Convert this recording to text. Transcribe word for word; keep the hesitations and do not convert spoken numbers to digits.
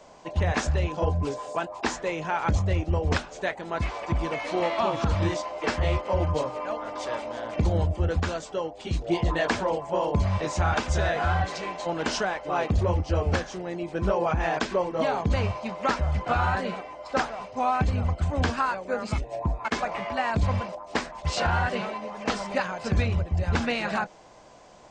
The cat stay hopeless, my stay high, I stay lower. Stacking my to get a four post. Uh, this it ain't over. Nope. Going for the gusto, keep getting that Provo. It's high tech on the track like Flojo. Bet you ain't even know I had flow though. Yo, make you rock your body, start the party. My crew hot, Philly. I like to blast from a shotty. It's got to be the man hot.